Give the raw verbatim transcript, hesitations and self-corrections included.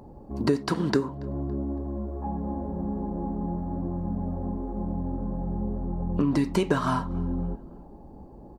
de ton dos. De tes bras.